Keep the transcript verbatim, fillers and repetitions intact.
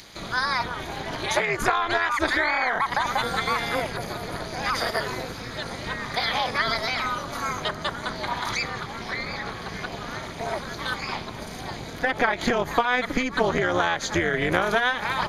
Chainsaw Massacre! That guy killed five people here last year, you know that?